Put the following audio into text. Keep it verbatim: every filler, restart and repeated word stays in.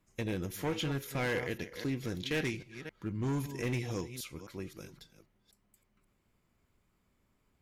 and an unfortunate fire at the Cleveland jetty removed any hopes for Cleveland.